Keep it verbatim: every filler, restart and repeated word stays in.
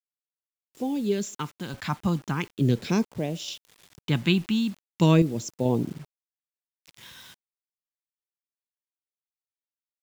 Four years after a couple died in a car crash, their baby boy was born.